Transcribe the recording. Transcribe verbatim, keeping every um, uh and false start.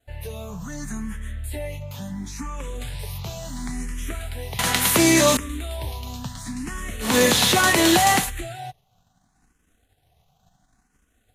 The rhythm take control. Feel tonight we're shining.